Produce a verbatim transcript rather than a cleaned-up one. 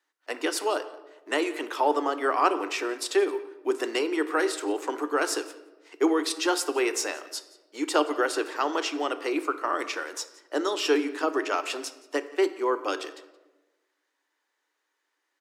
And guess what? Now you can call them on your auto insurance too, with the Name Your Price tool from Progressive. It works just the way it sounds. You tell Progressive how much you want to pay for car insurance, and they'll show you coverage options that fit your budget.